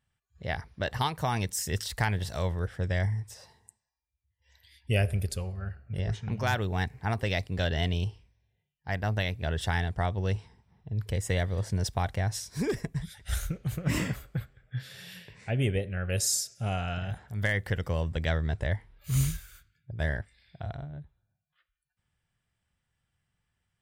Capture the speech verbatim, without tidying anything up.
Yeah, but Hong Kong, it's it's kind of just over for there. It's, yeah, I think it's over. Yeah, I'm glad we went. I don't think I can go to any. I don't think I can go to China, probably, in case they ever listen to this podcast. I'd be a bit nervous. Uh, I'm very critical of the government there. They're... Uh,